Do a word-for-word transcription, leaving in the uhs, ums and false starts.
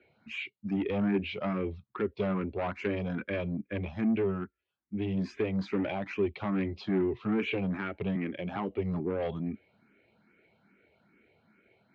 the image of crypto and blockchain and, and, and hinder these things from actually coming to fruition and happening and, and helping the world. And